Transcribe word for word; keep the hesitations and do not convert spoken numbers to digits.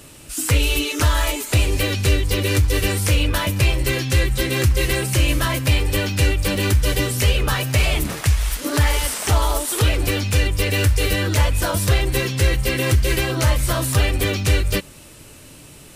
See my fin do do do do do do. See my fin do do do do do do. See my fin do do do do do do. See my fin. Let's all swim do do do do do. Let's all swim do do do do do. Let's all swim do do do.